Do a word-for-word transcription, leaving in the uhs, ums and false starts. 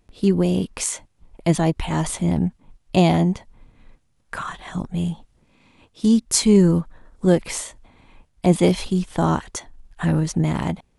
He wakes as I pass him, and, God help me, he too looks as if he thought I was mad.